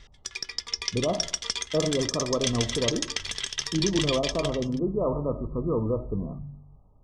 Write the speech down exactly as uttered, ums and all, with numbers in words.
Beraz, herri elkargoaren aukerari, hirigune bakarraren ideia aurreratu zaio udazkenean.